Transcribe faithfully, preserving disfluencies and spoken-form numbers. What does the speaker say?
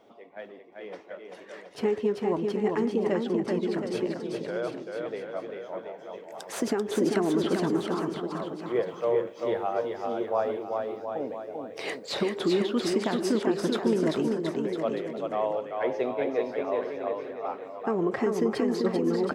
亲爱的天父，我们今天安静在主你的脚前，思想主你向我们所讲的话，求主耶稣赐下智慧和聪明的灵，让我们看圣经的时候能够